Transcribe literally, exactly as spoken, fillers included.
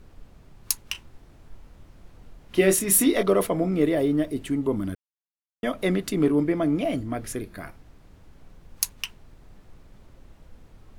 K I C C e gorofa mong'ere ahinya e chuny boma ma Nairobi. Emitime rombe mang'eny mag sirkal.